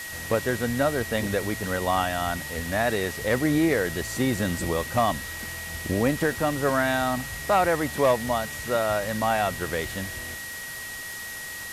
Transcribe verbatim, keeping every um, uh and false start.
But there's another thing that we can rely on, and that is every year the seasons will come. Winter comes around about every twelve months uh, in my observation.